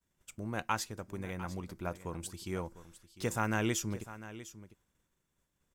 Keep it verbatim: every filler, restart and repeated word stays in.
ας πούμε, άσχετα που είναι ένα multi-platform στοιχείο, και θα αναλύσουμε και